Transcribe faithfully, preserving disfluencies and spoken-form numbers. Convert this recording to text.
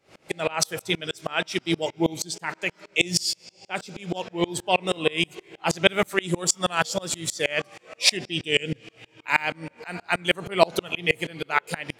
in the last fifteen minutes mad should be what Wolves' tactic is. That should be what Wolves, bottom of the league, as a bit of a free horse in the National, as you said, should be doing. Um, and, and Liverpool ultimately make it into that kind of